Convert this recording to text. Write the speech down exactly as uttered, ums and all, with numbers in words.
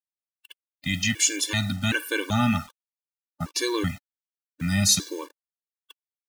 The Egyptians had the benefit of armor, artillery, and air support.